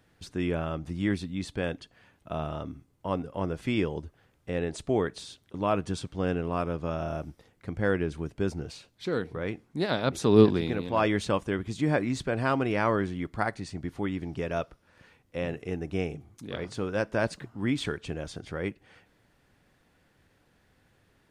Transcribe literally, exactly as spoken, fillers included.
The um, the years that you spent um, on on the field and in sports, a lot of discipline and a lot of uh, comparatives with business. Sure. Right? Yeah, absolutely. You can apply you know. yourself there because you have you spend how many hours are you practicing before you even get up and in the game, yeah. right? So that that's research in essence, right?